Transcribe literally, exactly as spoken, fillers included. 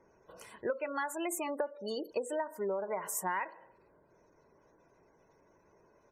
Lo que más le siento aquí es la flor de azahar.